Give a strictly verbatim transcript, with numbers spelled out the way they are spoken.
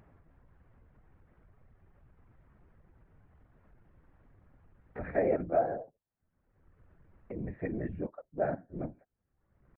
تخيل بقى إن فيلم الجوكر ده